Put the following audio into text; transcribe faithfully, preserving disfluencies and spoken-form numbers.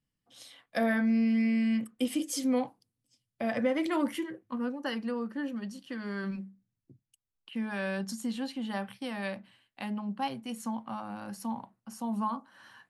Hem, effectivement, heu, mais avec le recul, en fin de compte, avec le recul, je me dis que que euh, toutes ces choses que j'ai appris, euh, elles n'ont pas été sans, euh, sans, sans vain.